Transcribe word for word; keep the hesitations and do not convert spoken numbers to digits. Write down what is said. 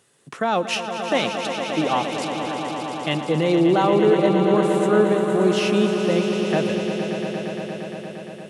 Crouch thanked the officer, and in a louder and more fervent voice she thanked heaven.